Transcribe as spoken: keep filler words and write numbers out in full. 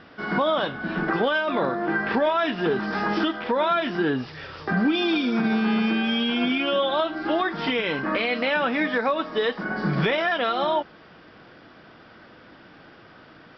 fun, glamour, prizes, surprises, Wheel of Fortune. And now here's your hostess, Vanna.